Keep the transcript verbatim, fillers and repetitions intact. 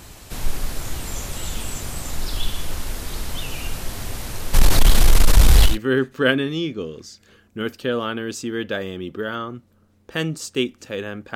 Receiver Brennan Eagles, North Carolina receiver Dyami Brown, Penn State tight end